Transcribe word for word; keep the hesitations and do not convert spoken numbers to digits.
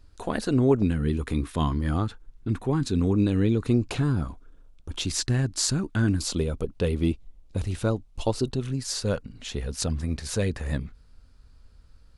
Quite an ordinary-looking farmyard, and quite an ordinary-looking cow, but she stared so earnestly up at Davy that he felt positively certain she had something to say to him.